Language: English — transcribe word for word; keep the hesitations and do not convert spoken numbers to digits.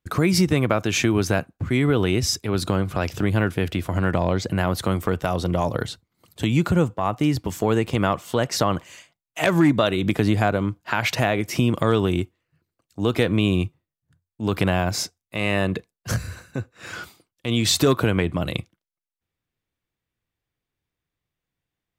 The crazy thing about this shoe was that pre-release, it was going for like three hundred fifty dollars, four hundred dollars, and now it's going for one thousand dollars. So you could have bought these before they came out, flexed on everybody because you had them hashtag team early. Look at me looking ass. And, and you still could have made money.